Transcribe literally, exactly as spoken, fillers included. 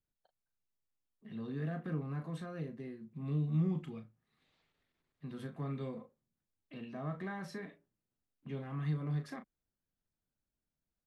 El odio era, pero una cosa de, de mu- mutua. Entonces, cuando él daba clase, yo nada más iba a los exámenes.